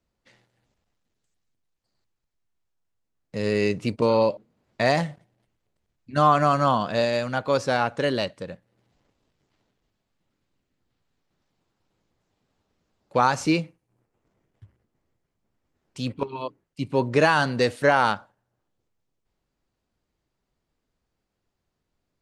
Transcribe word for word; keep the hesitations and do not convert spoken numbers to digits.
Eh, tipo, eh? No, no, no, è una cosa a tre lettere. Quasi, tipo, tipo grande fra